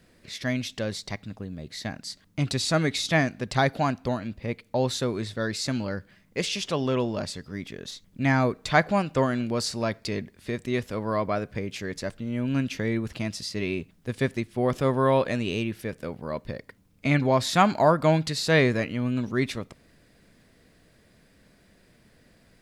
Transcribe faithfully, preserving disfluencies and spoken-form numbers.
Strange does technically make sense. And to some extent, the Tyquan Thornton pick also is very similar. It's just a little less egregious. Now, Tyquan Thornton was selected fiftieth overall by the Patriots after New England traded with Kansas City, the fifty-fourth overall and the eighty-fifth overall pick. And while some are going to say that New England reached with